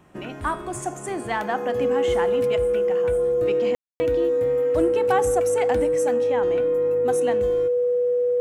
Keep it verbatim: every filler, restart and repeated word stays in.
ने आपको सबसे ज्यादा प्रतिभाशाली व्यक्ति कहा। वे कहते हैं कि उनके पास सबसे अधिक संख्या में मसलन